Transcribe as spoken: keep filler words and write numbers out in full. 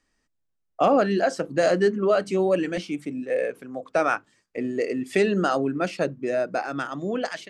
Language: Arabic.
اه للاسف ده ده دلوقتي هو اللي ماشي في ال- في المجتمع. ال- الفيلم او المشهد بقى بقى معمول عشان